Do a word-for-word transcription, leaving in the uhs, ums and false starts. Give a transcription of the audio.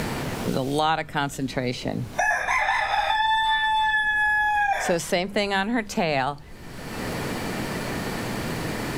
There's a lot of concentration. So same thing on her tail.